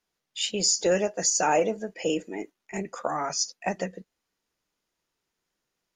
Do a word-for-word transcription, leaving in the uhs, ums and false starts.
She stood at the side of the pavement and crossed at the